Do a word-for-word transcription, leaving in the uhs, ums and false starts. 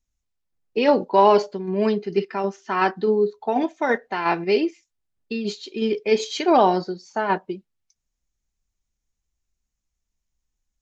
Eu gosto muito de calçados confortáveis e, esti- e estilosos, sabe?